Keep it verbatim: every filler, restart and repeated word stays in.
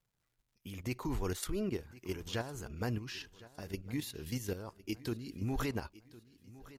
Il découvre le swing et le jazz manouche avec Gus Viseur et Tony Mourena.